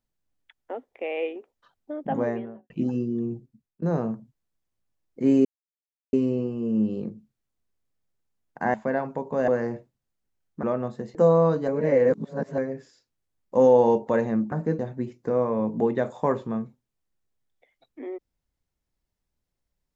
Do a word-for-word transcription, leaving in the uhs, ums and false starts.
Ok. No, está muy bien. Bueno, y no, y, y afuera un poco de, pues, bueno, no sé si todo ya breve, ¿sabes? O, por ejemplo, que te has visto BoJack Horseman. Mm,